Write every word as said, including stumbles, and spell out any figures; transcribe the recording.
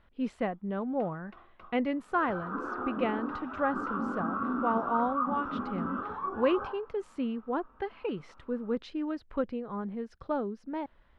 He said no more, and in silence began to dress himself, while all watched him, waiting to see what the haste with which he was putting on his clothes meant.